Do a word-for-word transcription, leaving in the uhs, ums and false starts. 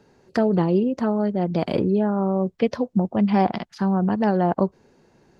câu đấy thôi là để ờ, kết thúc mối quan hệ, xong rồi bắt đầu là ok,